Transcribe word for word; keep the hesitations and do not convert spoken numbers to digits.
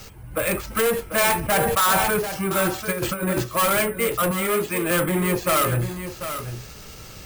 The express track that passes through the station is currently unused in revenue service.